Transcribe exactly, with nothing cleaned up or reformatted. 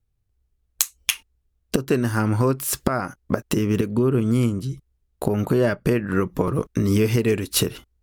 Tottenham Hotspur bateebire gooro nyingi kwonka eya Pedro Porro niyo ehererukire.